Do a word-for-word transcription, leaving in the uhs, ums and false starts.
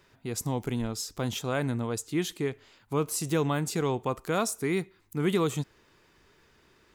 Я снова принес панчлайны, новостишки. Вот сидел, монтировал подкаст и увидел очень